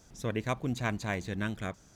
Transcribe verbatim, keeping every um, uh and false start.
สวัสดีครับคุณชาญชัยเชิญนั่งครับ